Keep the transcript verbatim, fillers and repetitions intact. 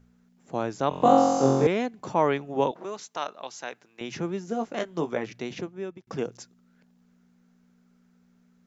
For example, survey and coring work will start outside the nature reserve and no vegetation will be cleared.